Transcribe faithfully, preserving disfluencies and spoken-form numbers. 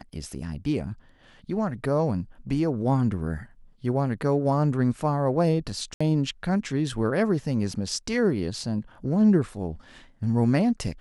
is the idea. You want to go and be a wanderer. You want to go wandering far away to strange countries where everything is mysterious and wonderful and romantic.